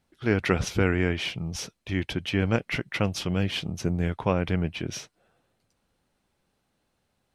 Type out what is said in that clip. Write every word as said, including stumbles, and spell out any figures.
typically address variations due to geometric transformations in the acquired images.